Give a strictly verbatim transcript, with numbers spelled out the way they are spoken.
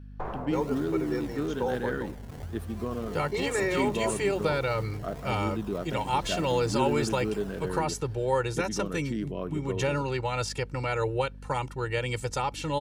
to be They'll really, put it really in good in that area. If you're gonna, Doc, do you, do, do you feel that um, I, I really do. I you know, optional is really, always really like across area. the board? Is if that something we would generally want to skip no matter what prompt we're getting? If it's optional.